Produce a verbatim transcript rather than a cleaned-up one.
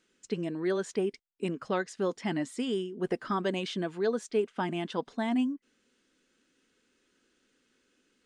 in real estate in Clarksville, Tennessee, with a combination of real estate financial planning,